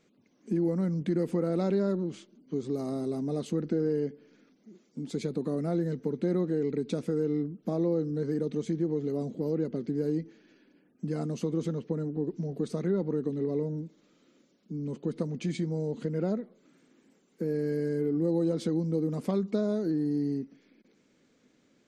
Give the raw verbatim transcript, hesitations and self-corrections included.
Y bueno, en un tiro de fuera del área, pues, pues la, la mala suerte de, no sé si ha tocado en alguien, el portero, que el rechace del palo, en vez de ir a otro sitio, pues le va a un jugador y a partir de ahí ya a nosotros se nos pone muy cuesta arriba, porque con el balón nos cuesta muchísimo generar. Eh, luego ya el segundo de una falta y,